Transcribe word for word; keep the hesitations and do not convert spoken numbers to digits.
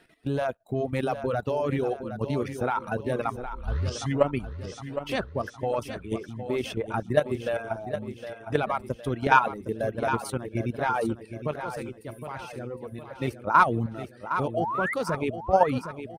come laboratorio, il motivo che sarà al di là della sicuramente c'è qualcosa che invece al di là del, della parte attoriale della, della persona che ritrai, qualcosa che ti affascina proprio nel, nel clown o qualcosa che poi